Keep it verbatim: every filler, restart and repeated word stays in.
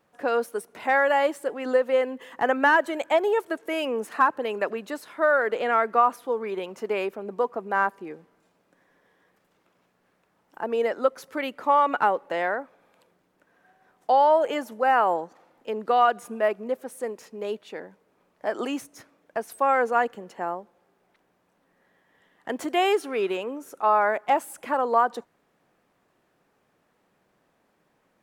coast, this paradise that we live in, and imagine any of the things happening that we just heard in our gospel reading today from the book of Matthew. I mean, it looks pretty calm out there. All is well in God's magnificent nature, at least as far as I can tell. And today's readings are eschatological.